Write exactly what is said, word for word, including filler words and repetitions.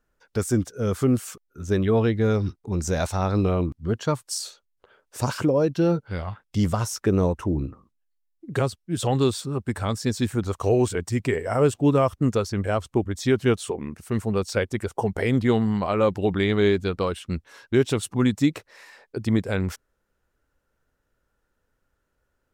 Das sind äh, fünf seniorige und sehr erfahrene Wirtschaftsfachleute, ja. die was genau tun. Ganz besonders bekannt sind sie für das große, dicke Jahresgutachten, das im Herbst publiziert wird, so ein fünfhundertseitiges Kompendium aller Probleme der deutschen Wirtschaftspolitik, die mit einem